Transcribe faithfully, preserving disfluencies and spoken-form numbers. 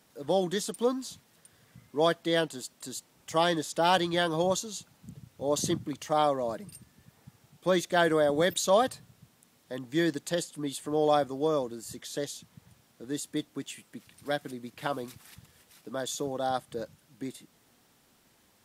of all disciplines, right down to, to trainers starting young horses or simply trail riding. Please go to our website and view the testimonies from all over the world of the success of this bit, which is rapidly becoming the most sought after bit